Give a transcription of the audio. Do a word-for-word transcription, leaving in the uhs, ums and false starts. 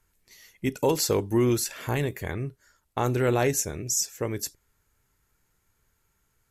It also brews Heineken under a license from its